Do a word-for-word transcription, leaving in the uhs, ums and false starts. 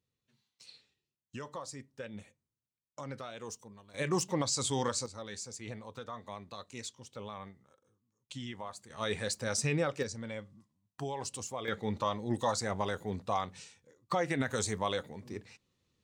joka sitten annetaan eduskunnalle. Eduskunnassa suuressa salissa siihen otetaan kantaa, keskustellaan kiivaasti aiheesta ja sen jälkeen se menee puolustusvaliokuntaan, ulkoasiainvaliokuntaan, kaiken näköisiin valiokuntiin.